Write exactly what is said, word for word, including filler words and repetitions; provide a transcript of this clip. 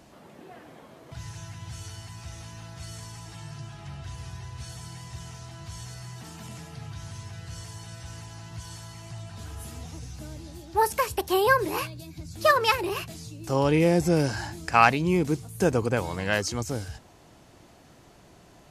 もしかして軽音部？興味ある？とりあえず仮入部ってとこでお願いします。